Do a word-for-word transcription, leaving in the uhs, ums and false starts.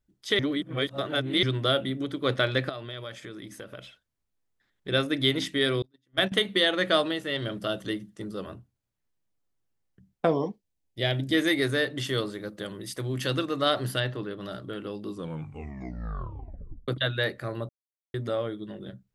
Çevre İstanbul'un ucunda bir butik otelde kalmaya başlıyoruz ilk sefer. Biraz da geniş bir yer olduğu için. Ben tek bir yerde kalmayı sevmiyorum tatile gittiğim zaman. Tamam. Yani bir geze geze bir şey olacak atıyorum. İşte bu çadır da daha müsait oluyor buna böyle olduğu zaman. Otelde kalmak daha uygun oluyor.